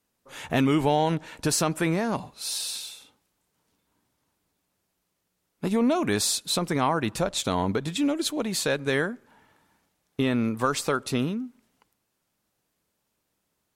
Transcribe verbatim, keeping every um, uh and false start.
and move on to something else. Now you'll notice something I already touched on, but did you notice what he said there in verse thirteen?